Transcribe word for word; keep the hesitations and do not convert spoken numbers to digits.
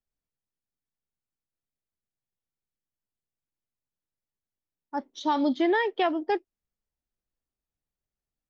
अच्छा मुझे ना क्या बोलते हैं,